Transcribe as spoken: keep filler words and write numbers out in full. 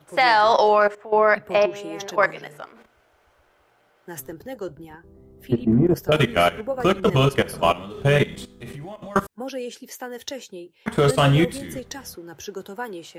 cell or for an organism. Następnego dnia Filip postanowił spróbować innego. Może jeśli wstanę wcześniej, będę miał więcej czasu na przygotowanie się